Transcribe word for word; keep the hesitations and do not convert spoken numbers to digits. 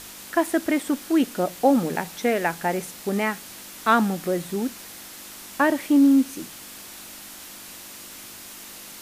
ca să presupui că omul acela care spunea "am văzut" ar fi mințit.